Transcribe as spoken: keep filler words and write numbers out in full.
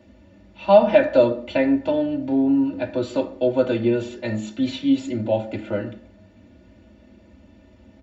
How have the plankton boom episodes over the years and species evolved different?